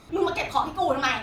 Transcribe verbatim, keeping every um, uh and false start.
มึงมาเก็บของให้กูทำไม